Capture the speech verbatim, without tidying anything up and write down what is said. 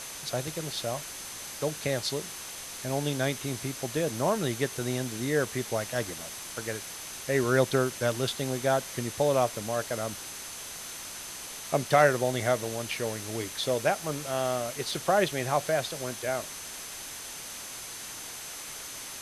So I think it'll sell. Don't cancel it. And only nineteen people did. Normally you get to the end of the year, people are like, I give up. Forget it. Hey, realtor, that listing we got, can you pull it off the market? I'm I'm tired of only having one showing a week. So that one, uh, it surprised me at how fast it went down.